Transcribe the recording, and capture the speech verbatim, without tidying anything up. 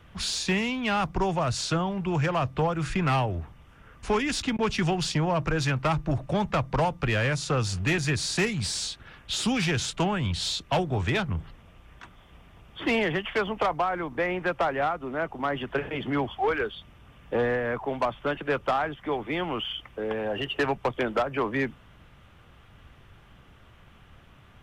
sem a aprovação do relatório final. Foi isso que motivou o senhor a apresentar por conta própria essas dezesseis sugestões ao governo? Sim, a gente fez um trabalho bem detalhado, né, com mais de três mil folhas, é, com bastante detalhes, que ouvimos, é, a gente teve a oportunidade de ouvir